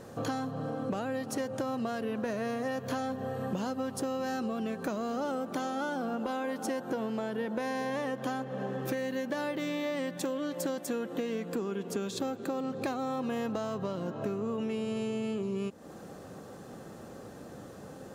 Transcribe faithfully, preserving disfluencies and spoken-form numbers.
বাড়ছে তোমার ব্যথা, ভাবছো এমন কথা, বাড়ছে তোমার ব্যথা, ফের দাঁড়িয়ে চলছো ছুটে করছো সকল কামে বাবা তুমি।